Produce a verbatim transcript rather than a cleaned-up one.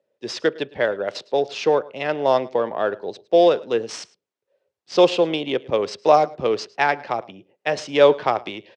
descriptive paragraphs, both short and long form articles, bullet lists, social media posts, blog posts, ad copy, S E O copy,